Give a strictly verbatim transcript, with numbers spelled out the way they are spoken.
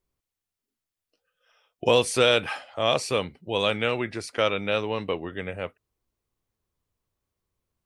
Well said. Awesome. Well, I know we just got another one, but we're gonna have